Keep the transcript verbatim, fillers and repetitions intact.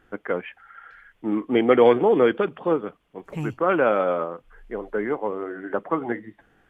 ça cache. Mais malheureusement, on n'avait pas de preuve. On ne pouvait oui. pas la... Et on, d'ailleurs, euh, la preuve n'existe